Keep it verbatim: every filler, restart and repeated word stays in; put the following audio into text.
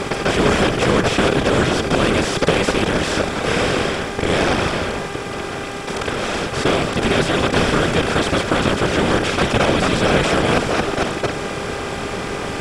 George, George, George is playing as Space Eaters. Yeah. So, if you guys are looking for a good Christmas present for George, I could always use a picture of him.